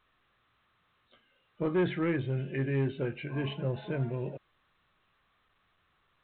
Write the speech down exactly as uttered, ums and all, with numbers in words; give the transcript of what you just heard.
For this reason, it is a traditional symbol